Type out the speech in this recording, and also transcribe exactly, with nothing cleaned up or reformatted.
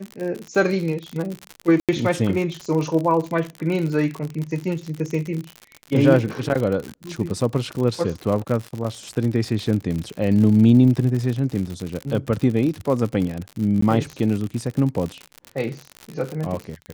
uh, sardinhas, não é? Depois peixes mais Sim. pequeninos, que são os robalos mais pequeninos, aí com vinte centímetros, trinta centímetros. E já, aí... já agora, desculpa, só para esclarecer, Posso? tu há bocado falaste dos trinta e seis centímetros, é no mínimo trinta e seis centímetros, ou seja, hum. a partir daí tu podes apanhar, mais é pequenas do que isso é que não podes. É isso, exatamente. Ah, ok, ok.